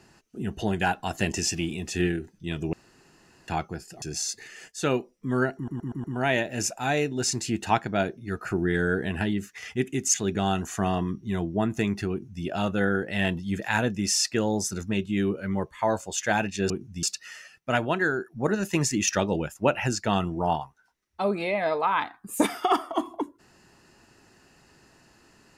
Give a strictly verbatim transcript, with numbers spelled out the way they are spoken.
you know, pulling that authenticity into, you know, the way you talk with artists. So Mar- Mariah, as I listen to you talk about your career and how you've, it, it's really gone from, you know, one thing to the other, and you've added these skills that have made you a more powerful strategist. But I wonder, what are the things that you struggle with? What has gone wrong? Oh yeah, a lot. So